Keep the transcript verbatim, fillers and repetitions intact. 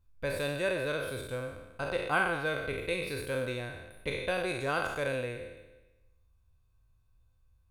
passenger reserve system ਅਤੇ ਅਣਰਿਜ਼ਰਵਡ ticketing system ਦੀਆਂ ਟਿਕਟਾਂ ਦੀ ਜਾਂਚ ਕਰਨ ਲਈ